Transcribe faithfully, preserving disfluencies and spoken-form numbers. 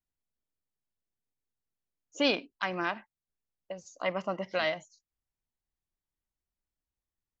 Sí, hay mar, es, hay bastantes playas.